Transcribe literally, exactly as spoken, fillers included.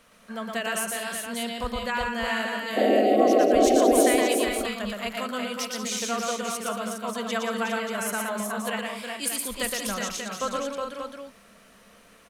No teraz, teraz poddane, można powiedzieć, ocenie pod kątem ekonomicznym, środowiskowym, oddziaływania na samą Odrę i skuteczności.